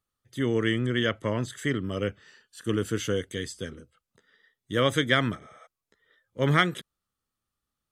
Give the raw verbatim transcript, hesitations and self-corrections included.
trettio år yngre japansk filmare skulle försöka istället. Jag var för gammal. Om han